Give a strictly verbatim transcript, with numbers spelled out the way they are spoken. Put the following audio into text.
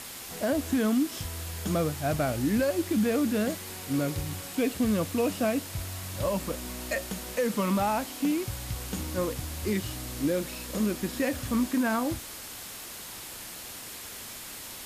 en films. Maar we hebben leuke beelden met steeds van een vlogsite over e informatie. Nou is niks anders te zeggen van mijn kanaal.